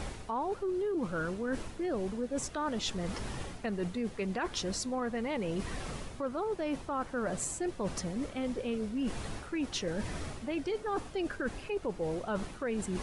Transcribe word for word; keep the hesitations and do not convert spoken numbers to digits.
All who knew her were filled with astonishment, and the Duke and Duchess more than any, for though they thought her a simpleton and a weak creature, they did not think her capable of crazy